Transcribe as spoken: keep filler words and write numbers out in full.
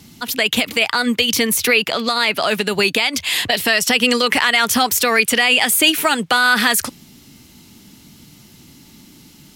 after they kept their unbeaten streak alive over the weekend. But first, taking a look at our top story today, a seafront bar has